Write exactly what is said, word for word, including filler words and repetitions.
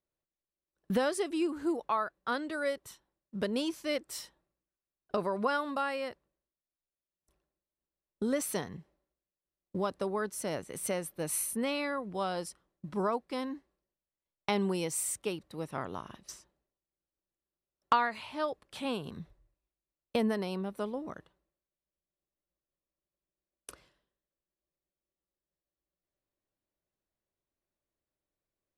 Those of you who are under it, beneath it, overwhelmed by it, listen what the word says. It says the snare was broken and we escaped with our lives. Our help came in the name of the Lord.